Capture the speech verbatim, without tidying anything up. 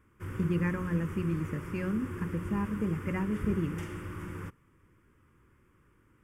y llegaron a la civilización a pesar de las graves heridas.